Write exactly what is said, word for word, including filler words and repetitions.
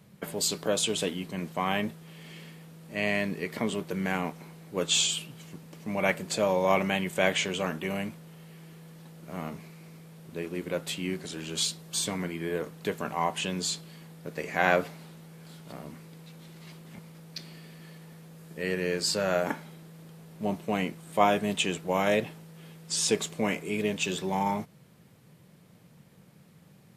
rifle suppressors that you can find, and it comes with the mount, which from what I can tell a lot of manufacturers aren't doing. Um, they leave it up to you because there's just so many different options that they have. Um, it is uh, one point five inches wide, six point eight inches long.